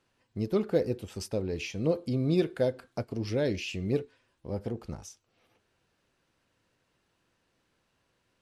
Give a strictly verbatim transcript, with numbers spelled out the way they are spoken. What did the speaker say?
не только эту составляющую, но и мир как окружающий мир вокруг нас.